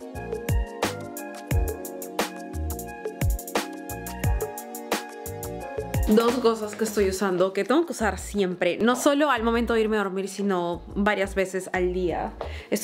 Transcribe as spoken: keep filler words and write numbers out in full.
Dos cosas que estoy usando, que tengo que usar siempre, no solo al momento de irme a dormir, sino varias veces al día. Estoy